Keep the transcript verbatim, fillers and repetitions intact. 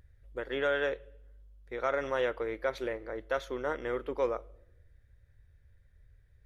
Berriro ere, bigarren mailako ikasleen gaitasuna neurtuko da.